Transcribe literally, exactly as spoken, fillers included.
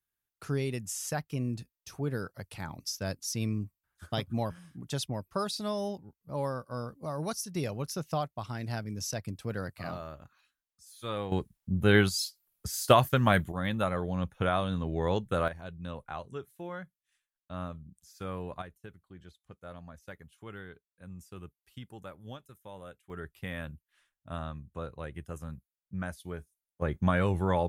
created second Twitter accounts that seem like more, just more personal, or, or, or what's the deal? What's the thought behind having the second Twitter account? Uh, so there's stuff in my brain that I want to put out in the world that I had no outlet for. Um, so I typically just put that on my second Twitter. And so the people that want to follow that Twitter can, um, but like, it doesn't mess with like my overall